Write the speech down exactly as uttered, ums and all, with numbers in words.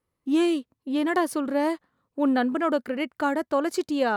ஏய் என்னடா சொல்ற, உன் நண்பனோட கிரெடிட் கார்ட தொலைச்சிட்டியா?